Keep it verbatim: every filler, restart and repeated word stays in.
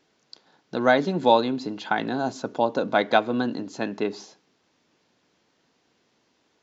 the rising volumes in China are supported by government incentives